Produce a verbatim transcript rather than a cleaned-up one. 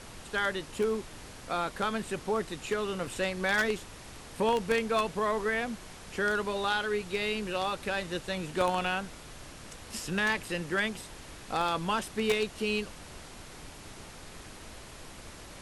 started to uh, come and support the Children of Saint Mary's. Full bingo program, charitable lottery games, all kinds of things going on. Snacks and drinks. Uh, must be eighteen